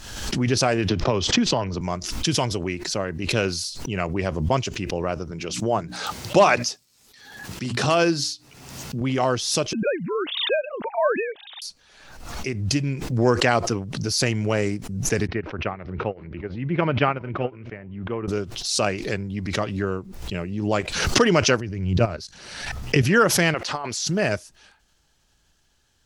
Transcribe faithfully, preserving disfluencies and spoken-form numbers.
we decided to post two songs a month, two songs a week, sorry, because, you know, we have a bunch of people rather than just one. But because we are such a diverse set of artists, it didn't work out the, the same way that it did for Jonathan Coulton, because you become a Jonathan Coulton fan, you go to the site and you become, you're, you know, you like pretty much everything he does. If you're a fan of Tom Smith,